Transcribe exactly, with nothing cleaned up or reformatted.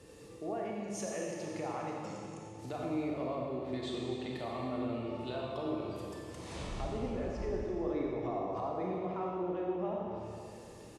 وإن سألتك عن الدين دعني أراه في سلوكك عملا لا قولا فقط. هذه الأسئلة وغيرها وهذه المحاور وغيرها